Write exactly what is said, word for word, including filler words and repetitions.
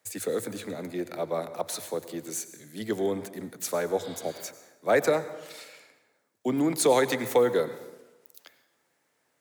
was die Veröffentlichung angeht, aber ab sofort geht es wie gewohnt im Zwei-Wochen-Takt weiter. Und nun zur heutigen Folge.